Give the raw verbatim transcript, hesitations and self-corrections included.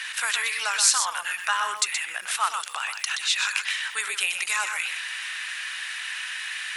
Frederic Larsano bowed to him, and followed by Daddy Jacques, we regained the gallery.